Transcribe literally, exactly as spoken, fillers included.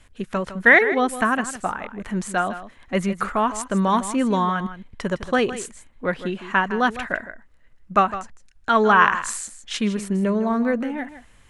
He felt very well satisfied with himself as he crossed the mossy lawn to the place where he had left her. But, alas, she was no longer there.